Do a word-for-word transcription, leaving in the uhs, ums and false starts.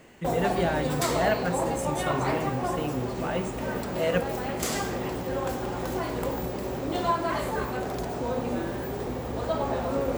A primeira viagem que era pra ser assim sozinho, sem meus pais, era...